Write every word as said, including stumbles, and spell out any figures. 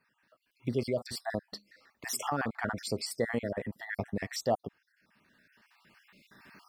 because you have to spend this time kind of just like staring at it and figuring out the next step.